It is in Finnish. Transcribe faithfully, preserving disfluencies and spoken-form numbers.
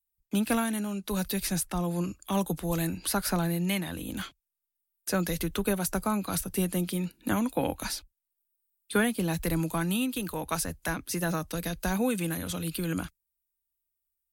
Minkälainen on tuhatyhdeksänsataaluvun alkupuolen saksalainen nenäliina? Se on tehty tukevasta kankaasta tietenkin ja on kookas. Joidenkin lähteiden mukaan niinkin kookas, että sitä saattoi käyttää huivina, jos oli kylmä.